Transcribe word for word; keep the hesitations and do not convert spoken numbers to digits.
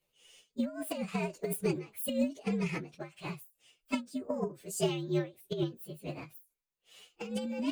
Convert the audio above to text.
You also heard Usman Maqsood and Mohammed Warkas. Thank you all for sharing your experiences with us. And in the next